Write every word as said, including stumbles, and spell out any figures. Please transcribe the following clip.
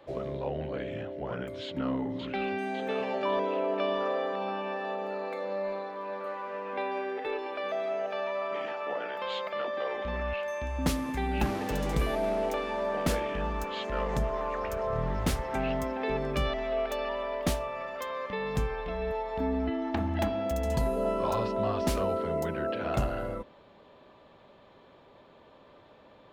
When lonely, when it snows.